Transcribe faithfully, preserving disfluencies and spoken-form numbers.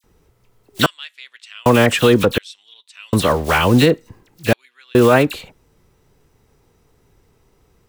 Not my favorite town, actually, but there's some little towns around it that we really like.